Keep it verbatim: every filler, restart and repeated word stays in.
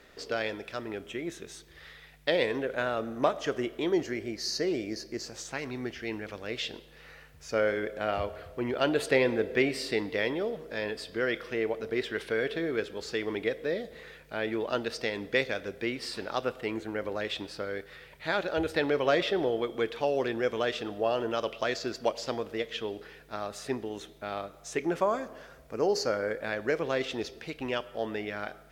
this day and the coming of Jesus. And um, much of the imagery he sees is the same imagery in Revelation. So uh, when you understand the beasts in Daniel, and it's very clear what the beasts refer to, as we'll see when we get there, uh, you'll understand better the beasts and other things in Revelation. So how to understand Revelation? Well, we're told in Revelation one and other places what some of the actual uh, symbols uh, signify, but also uh, Revelation is picking up on the uh,